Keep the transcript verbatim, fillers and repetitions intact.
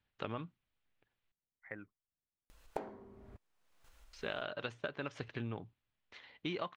تمام. حلو. س- رسقت نفسك للنوم. ايه